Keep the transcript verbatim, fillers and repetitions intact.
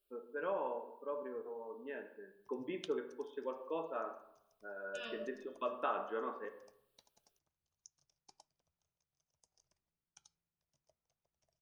però proprio niente, convinto che fosse qualcosa eh, che desse un vantaggio, no? Se